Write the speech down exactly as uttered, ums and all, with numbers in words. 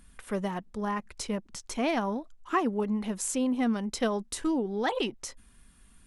for that black-tipped tail, I wouldn't have seen him until too late.